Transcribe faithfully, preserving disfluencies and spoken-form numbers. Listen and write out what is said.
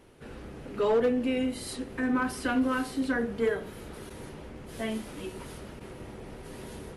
Golden Goose, and my sunglasses are diff. Thank you.